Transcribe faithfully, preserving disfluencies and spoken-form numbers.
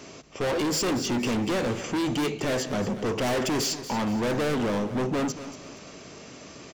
For instance, you can get a free gait test by the podiatrist on whether your movements